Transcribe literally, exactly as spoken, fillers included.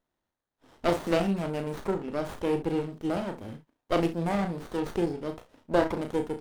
Jag svänger med min skolväska i brunt läder, där mitt namn står skrivet bakom ett litet